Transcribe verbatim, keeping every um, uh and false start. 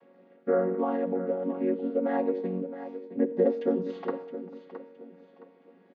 Very reliable gun, uses a magazine, the distance, distance, distance.